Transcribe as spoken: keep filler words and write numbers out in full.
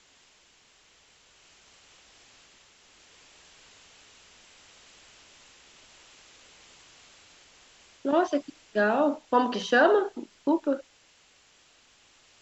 Nossa, que legal. Como que chama? Desculpa.